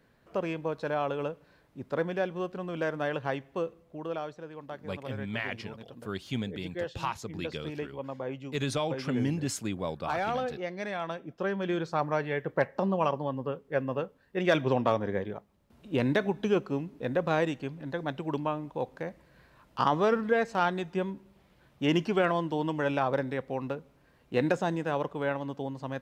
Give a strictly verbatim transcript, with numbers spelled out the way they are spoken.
അറിയുമ്പോൾ ചില ആളുകൾ ഇത്രയും വലിയ അത്ഭുതത്തിനൊന്നും ഇല്ലായിരുന്നു. അയാൾ ഹൈപ്പ് കൂടുതൽ ആവശ്യത്തിൽ ഉണ്ടാക്കി അയാൾ എങ്ങനെയാണ് ഇത്രയും വലിയൊരു സാമ്രാജ്യമായിട്ട് പെട്ടെന്ന് വളർന്നു വന്നത് എന്നത് എനിക്ക് അത്ഭുതം ഉണ്ടാകുന്ന ഒരു കാര്യമാണ്. എൻ്റെ കുട്ടികൾക്കും എൻ്റെ ഭാര്യയ്ക്കും എൻ്റെ മറ്റു കുടുംബാംഗങ്ങൾക്കും ഒക്കെ അവരുടെ സാന്നിധ്യം എനിക്ക് വേണമെന്ന് തോന്നുമ്പോഴല്ല അവരെൻ്റെ ഒപ്പം ഉണ്ട്, എൻ്റെ സാന്നിധ്യം അവർക്ക് വേണമെന്ന് തോന്നുന്ന സമയത്ത്